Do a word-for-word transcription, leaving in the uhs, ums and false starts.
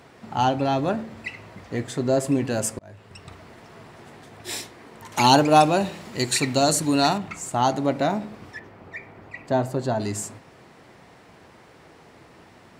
Are बराबर एक सौ दस मीटर स्क्वायर। आर बराबर एक सौ दस गुना सात बटा चार सौ चालीस।